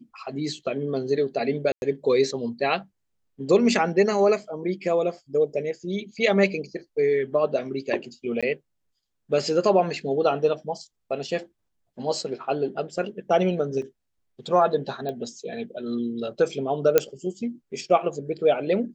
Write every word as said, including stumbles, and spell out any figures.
حديث وتعليم منزلي وتعليم بأداب كويسه ممتعه. دول مش عندنا ولا في امريكا ولا في دول تانية. في في اماكن كتير في بعض امريكا اكيد في الولايات، بس ده طبعا مش موجود عندنا في مصر. فانا شايف في مصر الحل الامثل التعليم المنزلي، بتروح على الامتحانات بس، يعني يبقى الطفل معاه مدرس خصوصي يشرح له في البيت ويعلمه،